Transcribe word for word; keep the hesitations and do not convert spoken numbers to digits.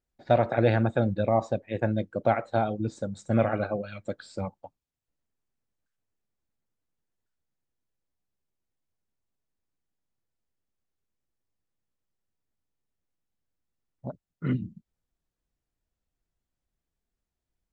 أثرت عليها مثلا دراسة بحيث أنك قطعتها، أو لسه مستمر على هواياتك السابقة؟